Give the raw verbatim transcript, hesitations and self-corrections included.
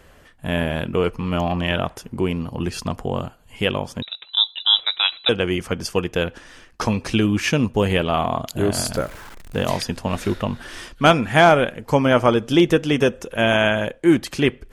Eh, då uppmanar jag er att gå in och lyssna på hela avsnittet. Där vi faktiskt får lite conclusion på hela Just det. Eh, det är avsnitt tvåhundrafjorton. Men här kommer i alla fall ett litet, litet eh, utklipp